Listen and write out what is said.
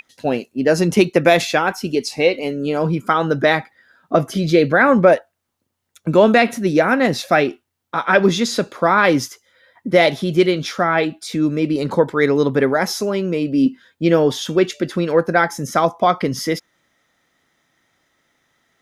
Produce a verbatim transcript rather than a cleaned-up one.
point. He doesn't take the best shots. He gets hit, and, you know, he found the back of T J Brown. But going back to the Yanez fight, I, I was just surprised that he didn't try to maybe incorporate a little bit of wrestling, maybe, you know, switch between orthodox and southpaw consistently.